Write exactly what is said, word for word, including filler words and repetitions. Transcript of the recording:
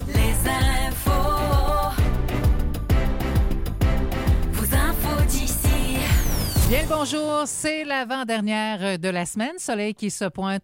Les infos. Vos infos d'ici. Bien le bonjour, c'est l'avant-dernière de la semaine. Soleil qui se pointe